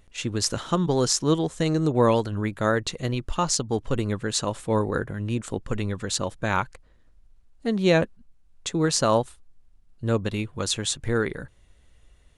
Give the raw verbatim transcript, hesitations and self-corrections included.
She was the humblest little thing in the world in regard to any possible putting of herself forward or needful putting of herself back, and yet, to herself, nobody was her superior.